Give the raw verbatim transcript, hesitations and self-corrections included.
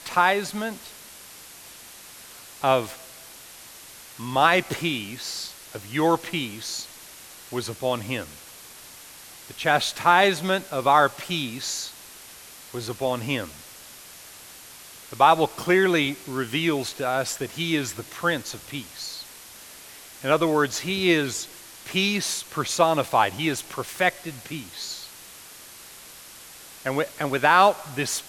chastisement of my peace, of your peace, was upon him. The chastisement of our peace was upon him. The Bible clearly reveals to us that he is the Prince of Peace. In other words, he is peace personified. He is perfected peace. And, w- and without this